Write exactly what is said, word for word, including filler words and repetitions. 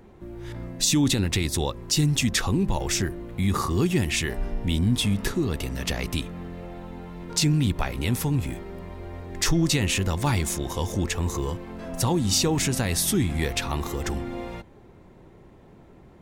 修建了这座兼具城堡式与合院式民居特点的宅地。经历百年风雨，初建时的外府和护城河早已消失在岁月长河中。